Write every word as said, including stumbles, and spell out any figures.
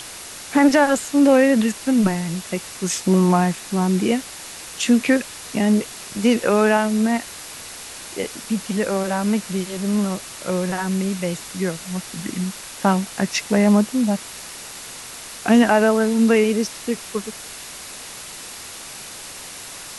Bence aslında öyle düşünme yani tek kuşluğum var falan diye. Çünkü yani dil öğrenme, e, bir dili öğrenmek diğerini öğrenmeyi besliyor. Nasıl diyeyim? Tam açıklayamadım da. Hani aralarında ilişki kurup